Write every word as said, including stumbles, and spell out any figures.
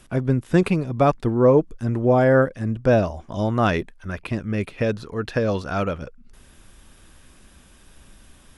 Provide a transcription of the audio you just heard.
I've been thinking about the rope and wire and bell all night, and I can't make heads or tails out of it.